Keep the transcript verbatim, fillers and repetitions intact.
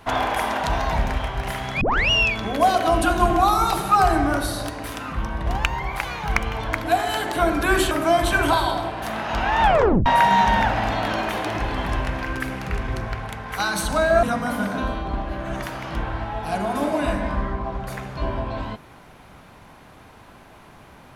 Welcome to the world famous Air Conditioned Convention Hall. I swear, coming back. I don't know when.